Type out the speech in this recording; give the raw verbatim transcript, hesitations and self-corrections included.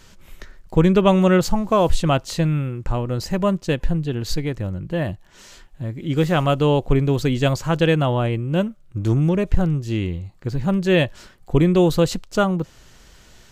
고린도 방문을 성과 없이 마친 바울은 세 번째 편지를 쓰게 되었는데, 이것이 아마도 고린도후서 이 장 사 절에 나와 있는 눈물의 편지, 그래서 현재 고린도후서 십 장부터